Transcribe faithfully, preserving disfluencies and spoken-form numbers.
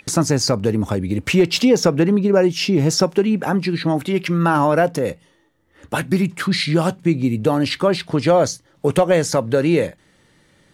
لیسانس حسابداری میخوای بگیری، پی اچ دی حسابداری میگیری برای چی؟ حسابداری همونجوری که شما گفتی یک مهارته، باید بری توش یاد بگیری. دانشگاهش کجاست؟ اتاق حسابداریه.